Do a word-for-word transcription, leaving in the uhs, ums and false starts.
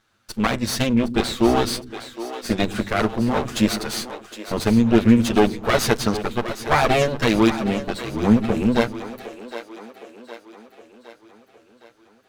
mais de cem mil pessoas se identificaram como autistas. Então, em dois mil e vinte e dois, quase setecentas pessoas, quarenta e oito mil pessoas, muito ainda.